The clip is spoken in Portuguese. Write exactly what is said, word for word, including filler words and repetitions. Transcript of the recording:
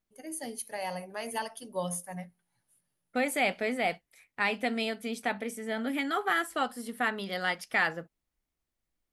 Interessante pra ela, ainda mais ela que gosta, né? Pois é, pois é. Aí também a gente tá precisando renovar as fotos de família lá de casa.